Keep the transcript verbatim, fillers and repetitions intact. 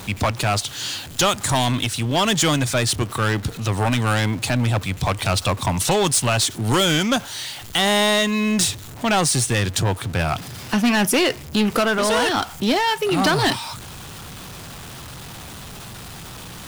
podcast dot com. If you want to join the Facebook group, The Ronnie Room, can we help you podcast.com forward slash room. And what else is there to talk about? I think that's it. You've got it is all it? out. Yeah, I think you've oh. done it.